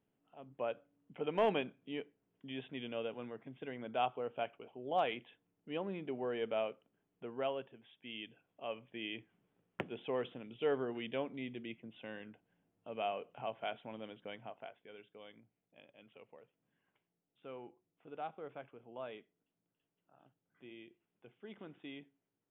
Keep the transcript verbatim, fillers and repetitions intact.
Uh, but for the moment, you, you just need to know that when we're considering the Doppler effect with light, we only need to worry about the relative speed of the, the source and observer. We don't need to be concerned about how fast one of them is going, how fast the other is going, and, and so forth. So for the Doppler effect with light, uh, the, the frequency